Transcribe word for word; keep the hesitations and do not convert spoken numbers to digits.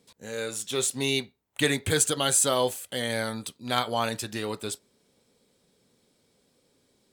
is just me getting pissed at myself and not wanting to deal with this